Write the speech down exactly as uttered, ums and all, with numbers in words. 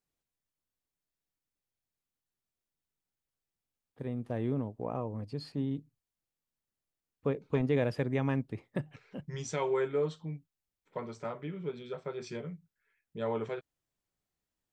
Treinta y uno, wow, ellos sí pue- pueden llegar a ser diamante. Mis abuelos, cum- cuando estaban vivos, pues ellos ya fallecieron. Mi abuelo falleció